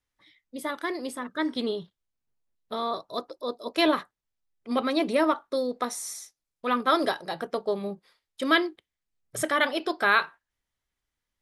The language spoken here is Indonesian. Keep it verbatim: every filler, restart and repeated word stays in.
Misalkan misalkan gini, eh, ot- ot- oke lah, umpamanya dia waktu pas ulang tahun nggak nggak ke tokomu. Cuman sekarang itu Kak,